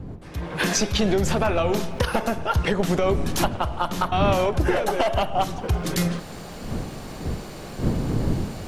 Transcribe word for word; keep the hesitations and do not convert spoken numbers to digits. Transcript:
치킨 좀 사달라우? 배고프다우? 아, 어떡해.